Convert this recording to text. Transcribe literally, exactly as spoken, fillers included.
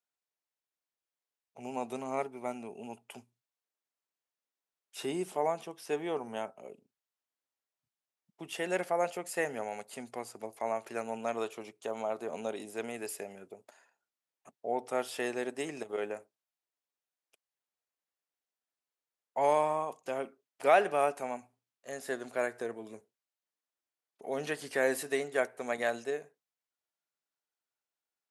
Onun adını harbi ben de unuttum. Şeyi falan çok seviyorum ya, eee, bu şeyleri falan çok sevmiyorum ama Kim Possible falan filan onlar da çocukken vardı ya, onları izlemeyi de sevmiyordum. O tarz şeyleri değil de böyle. A! Der galiba tamam. En sevdiğim karakteri buldum. Oyuncak Hikâyesi deyince aklıma geldi.